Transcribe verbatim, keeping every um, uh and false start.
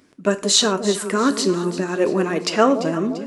But the shop has got to know about it when I tell them.